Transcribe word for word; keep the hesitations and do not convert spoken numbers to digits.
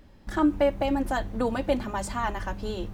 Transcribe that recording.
คำเป๊ะๆมันจะดูไม่เป็นธรรมชาตินะคะพี่